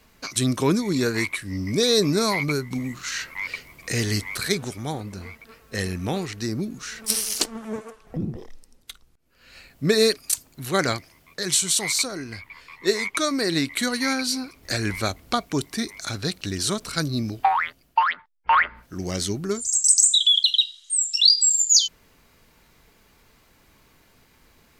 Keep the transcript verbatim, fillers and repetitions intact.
d'une grenouille avec une énorme bouche. Elle est très gourmande. Elle mange des mouches. Mais voilà, elle se sent seule. Et comme elle est curieuse, elle va papoter avec les autres animaux. L'oiseau bleu.